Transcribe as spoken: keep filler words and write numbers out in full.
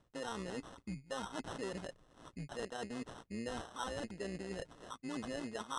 plant بہت شور ہے، جگہ بھی نہایت گندی ہے، مجھے یہاں